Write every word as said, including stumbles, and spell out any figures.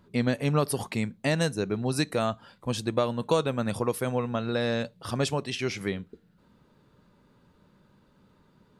אם, אם לא צוחקים, אין את זה. במוזיקה, כמו שדיברנו קודם, אני יכול להופיע מול מלא חמש מאות איש יושבים.